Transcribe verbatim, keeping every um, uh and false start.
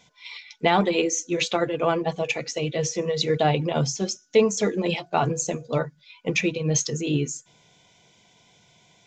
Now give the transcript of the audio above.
Nowadays, you're started on methotrexate as soon as you're diagnosed, so things certainly have gotten simpler in treating this disease.